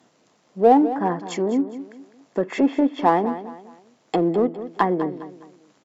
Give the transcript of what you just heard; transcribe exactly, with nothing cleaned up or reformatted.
Wong Kah Chun, Patricia Chan, and Lut Ali.